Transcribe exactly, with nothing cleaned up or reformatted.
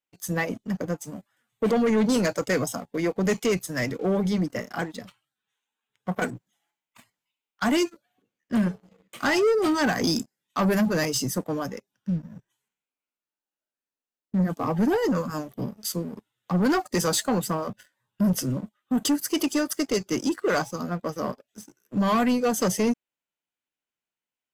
つない、なんかなんつうの、子供よにんが例えばさ、こう横で手つないで扇みたいなのあるじゃん。わかる？あれ、うん。ああいうのならいい。危なくないし、そこまで。うん。やっぱ危ないのなんか、そう。危なくてさ、しかもさ、なんつうの？気をつけて気をつけてって、いくらさ、なんかさ、周りがさ、先